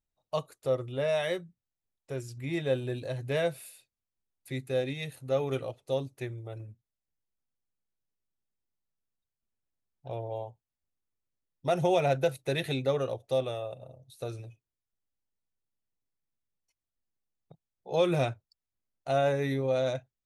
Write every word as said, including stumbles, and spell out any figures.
اكتر لاعب تسجيلا للاهداف في تاريخ دوري الابطال تما. اه. من هو الهداف التاريخي لدوري الابطال يا استاذنا؟ قولها. ايوه.